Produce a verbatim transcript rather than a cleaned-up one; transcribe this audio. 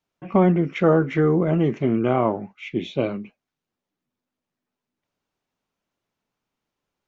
"I'm not going to charge you anything now," she said.